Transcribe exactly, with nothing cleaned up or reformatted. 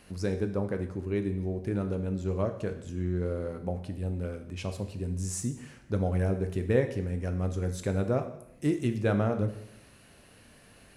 Je vous invite donc à découvrir des nouveautés dans le domaine du rock, du, euh, bon, qui viennent, des chansons qui viennent d'ici, de Montréal, de Québec, mais également du reste du Canada. Et évidemment, de